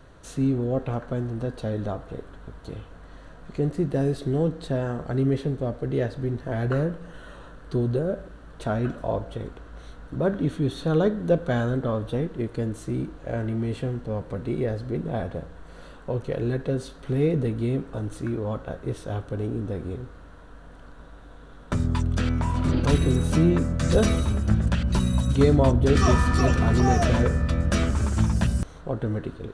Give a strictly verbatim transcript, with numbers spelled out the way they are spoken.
see what happens in the child object. Okay, you can see there is no animation property has been added to the child object, but if you select the parent object, you can see animation property has been added. Okay, let us play the game and see what is happening in the game. I can see this game object is still animated automatically.